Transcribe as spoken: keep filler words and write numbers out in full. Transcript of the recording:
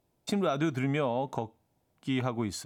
지금 라디오 들으며 걷기 하고 있어요.